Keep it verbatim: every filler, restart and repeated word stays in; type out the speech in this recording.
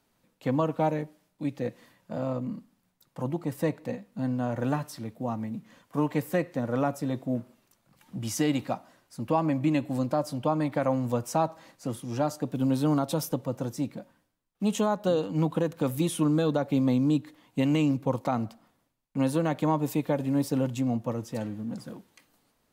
chemări care, uite, produc efecte în relațiile cu oamenii, produc efecte în relațiile cu biserica. Sunt oameni binecuvântați, sunt oameni care au învățat să-L slujească pe Dumnezeu în această pătrățică. Niciodată nu cred că visul meu, dacă e mai mic, e neimportant. Dumnezeu ne-a chemat pe fiecare din noi să lărgim Împărăția lui Dumnezeu.